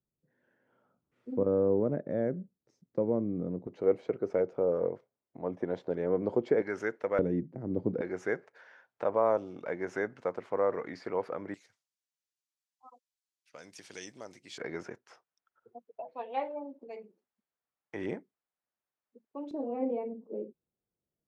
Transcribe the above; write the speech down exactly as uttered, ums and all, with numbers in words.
ف إمم. وأنا قاعد طبعًا أنا كنت شغّال في شركة ساعتها multinational يعني ما بناخدش إجازات تبع العيد، إحنا بناخد إجازات تبع الإجازات بتاعة الفرع الرئيسي اللي هو في أمريكا. آه. فأنتِ في العيد ما عندكيش إجازات. بتبقى شغّال يعني في العيد. إيه؟ بتكون شغّال يعني في العيد.